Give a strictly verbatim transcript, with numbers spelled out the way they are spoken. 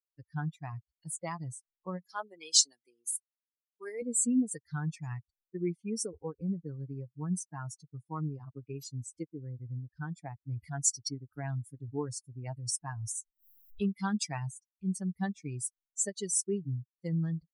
a contract, a status, or a combination of these. Where it is seen as a contract, the refusal or inability of one spouse to perform the obligations stipulated in the contract may constitute a ground for divorce for the other spouse. In contrast, in some countries, such as Sweden, Finland,